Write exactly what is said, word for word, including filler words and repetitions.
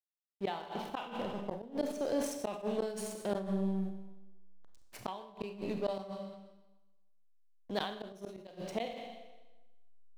Ja, ich frage mich einfach, warum das so ist, warum es ähm, Frauen gegenüber eine andere Solidarität